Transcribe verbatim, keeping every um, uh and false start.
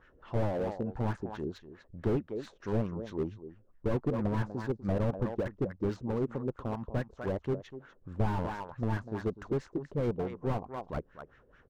claws and passages, gaped strangely. Broken masses of metal projected dismally from the complex wreckage, vast masses of twisted cables rocked like